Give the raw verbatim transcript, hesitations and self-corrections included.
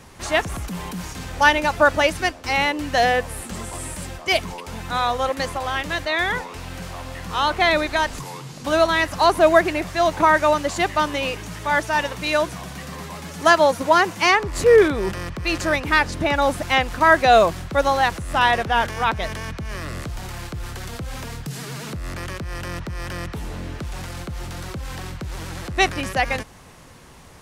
Shifts, lining up for a placement, and the stick. A little misalignment there. Okay, we've got Blue Alliance also working to fill cargo on the ship on the far side of the field. Levels one and two, featuring hatch panels and cargo for the left side of that rocket. fifty seconds.